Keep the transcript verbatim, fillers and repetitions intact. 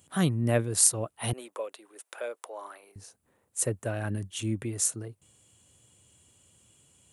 "I never saw anybody with purple eyes," said Diana dubiously.